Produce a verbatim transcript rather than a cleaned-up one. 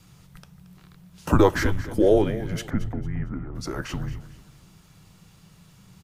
production quality. You just couldn't believe that it was actually